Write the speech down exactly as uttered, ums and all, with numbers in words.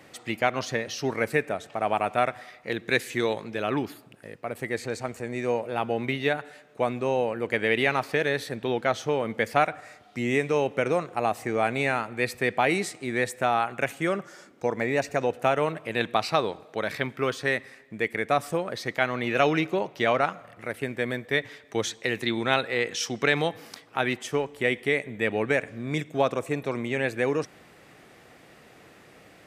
explicarnos eh, sus recetas para abaratar el precio de la luz. Eh, parece que se les ha encendido la bombilla cuando lo que deberían hacer es, en todo caso, empezar pidiendo perdón a la ciudadanía de este país y de esta región por medidas que adoptaron en el pasado. Por ejemplo, ese decretazo, ese canon hidráulico que ahora, recientemente, pues el Tribunal eh, Supremo ha dicho que hay que devolver mil cuatrocientos millones de euros.